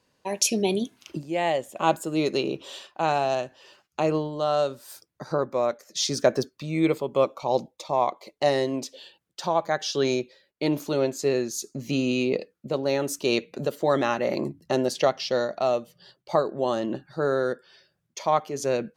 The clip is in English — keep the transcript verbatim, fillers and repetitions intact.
Are too many? Yes, absolutely. Uh, I love her book. She's got this beautiful book called Talk, and Talk actually influences the the landscape, the formatting, and the structure of part one. Her Talk is a